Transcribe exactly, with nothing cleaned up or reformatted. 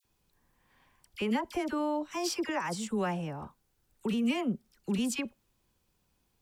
레나테도 한식을 아주 좋아해요. 우리는 우리 집